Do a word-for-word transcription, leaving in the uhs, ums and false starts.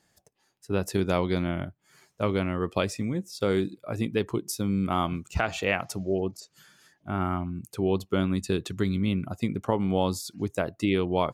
So that's who they were gonna they were gonna replace him with. So I think they put some um, cash out towards um, towards Burnley to to bring him in. I think the problem was with that deal, why it